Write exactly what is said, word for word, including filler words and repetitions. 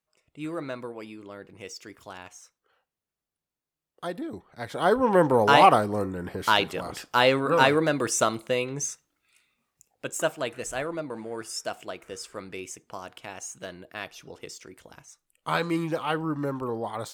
Do you remember what you learned in history class? I do. Actually, I remember a lot I, I learned in history I class. don't. I, re- really? I remember some things, but stuff like this. I remember more stuff like this from basic podcasts than actual history class. I mean, I remember a lot of